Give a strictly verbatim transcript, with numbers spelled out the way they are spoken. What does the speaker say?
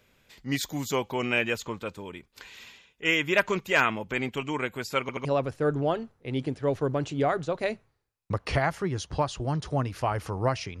Mi scuso con gli ascoltatori. E vi raccontiamo, per introdurre questo argomento... He'll have a third one, and he can throw for a bunch of yards, okay. McCaffrey is plus one twenty-five for rushing.